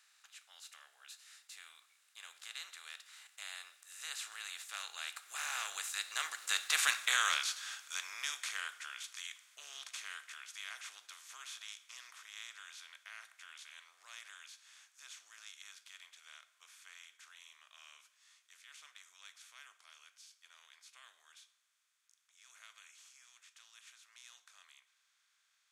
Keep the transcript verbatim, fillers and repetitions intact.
all Star Wars, to, you know, get into it. And this really felt like, wow, with the number, the different eras, the new characters, the old characters, the actual diversity in creators and actors and writers, this really is getting to that buffet dream of, if you're somebody who likes fighter pilots, you know, in Star Wars, you have a huge, delicious meal coming.